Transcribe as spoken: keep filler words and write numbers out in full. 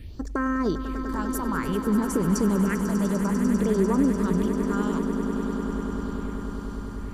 ภาคใต้ครั้งสมัยคุณทักษิณชินวัตรเป็นนายกรัฐมนตรีว่ามีความผิดพลาด